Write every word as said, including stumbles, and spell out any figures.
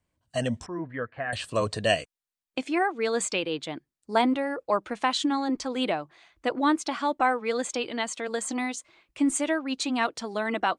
and improve your cash flow today. If you're a real estate agent, lender, or professional in Toledo that wants to help our real estate investor listeners, consider reaching out to learn about